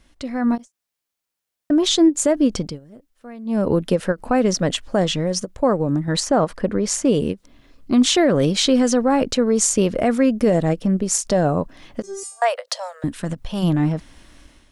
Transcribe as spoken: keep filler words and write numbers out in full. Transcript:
to her myself. I commissioned Zebby to do it, for I knew it would give her quite as much pleasure as the poor woman herself could receive, and surely she has a right to receive every good I can bestow as a slight atonement for the pain I have